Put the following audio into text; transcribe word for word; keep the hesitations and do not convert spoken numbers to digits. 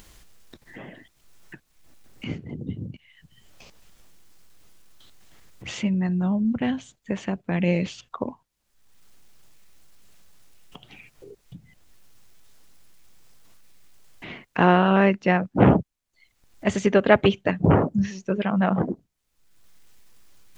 Si me nombras, desaparezco. Ah, ya. Necesito otra pista. Necesito otra. No.